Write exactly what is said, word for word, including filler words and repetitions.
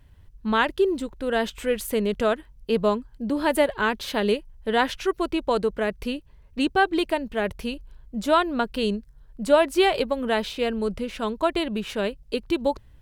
মার্কিন যুক্তরাষ্ট্রের সেনেটর এবং দুহাজার আট সালে রাষ্ট্রপতি পদপ্রার্থী রিপাবলিকান প্রার্থী জন ম্যাককেইন জর্জিয়া এবং রাশিয়ার মধ্যে সংকটের বিষয়ে একটি বক্তৃতা দেন।